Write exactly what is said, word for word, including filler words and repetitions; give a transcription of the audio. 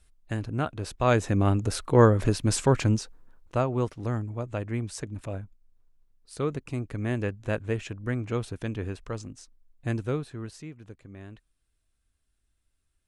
and not despise him on the score of his misfortunes, thou wilt learn what thy dreams signify." So the king commanded that they should bring Joseph into his presence. And those who received the command